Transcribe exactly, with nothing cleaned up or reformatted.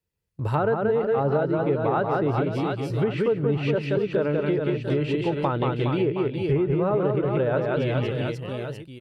भारत ने आजादी के बाद से ही विश्व निशस्त्रीकरण के उद्देश्य को पाने के लिए भेदभाव रहित प्रयास किए।